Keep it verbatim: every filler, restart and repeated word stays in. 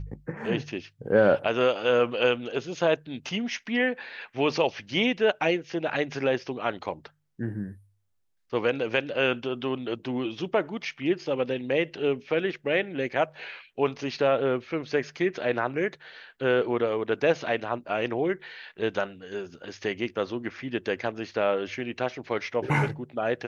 Richtig. Ja. Also ähm, ähm, es ist halt ein Teamspiel, wo es auf jede einzelne Einzelleistung ankommt. Mhm. So, wenn, wenn äh, du, du du super gut spielst, aber dein Mate äh, völlig Brainlag hat und sich da äh, fünf, sechs Kills einhandelt äh, oder, oder Deaths einhan- einholt, äh, dann äh, ist der Gegner so gefeedet, der kann sich da schön die Taschen vollstopfen mit guten Items